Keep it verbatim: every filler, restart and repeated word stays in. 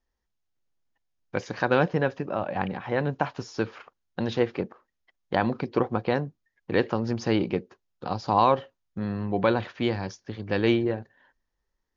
بس الخدمات هنا بتبقى يعني احيانا تحت الصفر، انا شايف كده. يعني ممكن تروح مكان تلاقي التنظيم سيء جدا، الاسعار مم، مبالغ فيها، استغلالية،